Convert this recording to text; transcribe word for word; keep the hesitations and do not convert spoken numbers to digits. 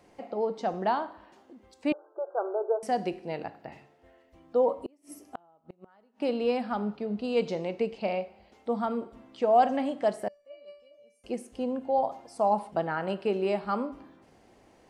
तो चमड़ा फिश के चमड़े जैसा दिखने लगता है। तो इस बीमारी के लिए हम, क्योंकि ये जेनेटिक है, तो हम क्योर नहीं कर सकते, लेकिन इसकी स्किन को सॉफ्ट बनाने के लिए हम